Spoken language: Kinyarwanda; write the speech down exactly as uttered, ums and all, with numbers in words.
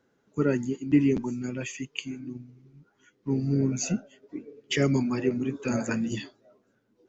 yakoranye indirimbo na Rafiki n'umuhanzi w'icyamamare muri Tanzania.